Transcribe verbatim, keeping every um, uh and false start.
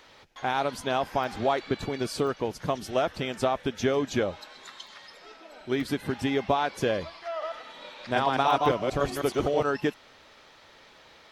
Adams now finds White between the circles. Comes left, hands off to JoJo. Leaves it for Diabate. Now Malcolm turns the corner, gets